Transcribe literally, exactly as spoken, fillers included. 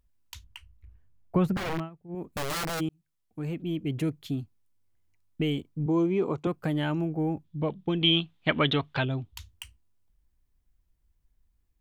kosgal mako e wari o heɓi ɓe jokki ɓe bo wi o tokka nyamugo baɓɓundi heɓa jokka lau.